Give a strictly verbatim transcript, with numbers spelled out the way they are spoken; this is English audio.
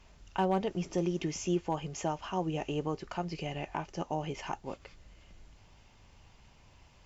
I wanted Mister Lee to see for himself how we are able to come together after all his hard work.